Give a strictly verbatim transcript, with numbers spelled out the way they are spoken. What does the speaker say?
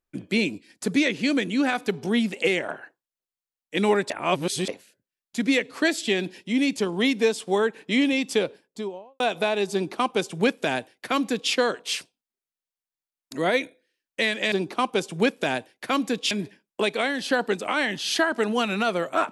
being. To be a human, you have to breathe air in order to live. To be a Christian, you need to read this word. You need to do all that that is encompassed with that. Come to church, right? And, and encompassed with that. Come to church. Like iron sharpens iron, sharpen one another up.